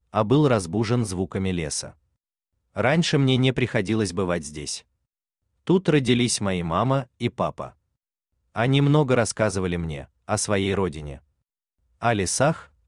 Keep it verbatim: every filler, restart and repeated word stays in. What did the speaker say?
а был разбужен звуками леса. Раньше мне не приходилось бывать здесь. Тут родились мои мама и папа. Они много рассказывали мне о своей родине, о лесах,